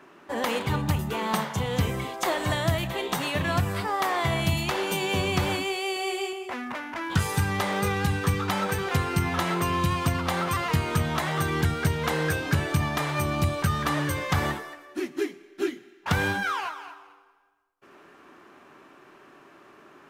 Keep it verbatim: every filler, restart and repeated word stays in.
เอ่ยทำให้อยากเธอเธอเลยขึ้นขี่รถไถ